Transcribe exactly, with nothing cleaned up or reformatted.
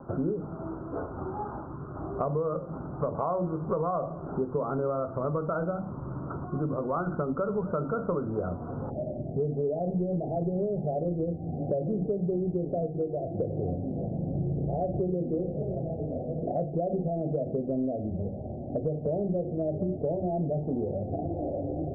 अब प्रभाव दुष्प्रभाव ये तो आने वाला समय बताएगा, क्योंकि भगवान शंकर को शंकर समझिए आप, ये देवान जो महादेव है सारे जो पैंतीस तक देवी देवता इसलिए बात करते हैं। आज से लेके आज क्या दिखाना चाहते हैं गंगा जी को? अच्छा कौन दर्शनार्थी कौन आम भक्त हुआ है?